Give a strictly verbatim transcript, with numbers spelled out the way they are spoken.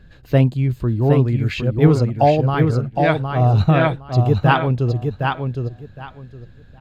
Thank you for your Thank leadership. You for your it was leadership. an all-nighter, it was an all-nighter uh, yeah. to get that uh, one to the, to get that one to the, get that one to the.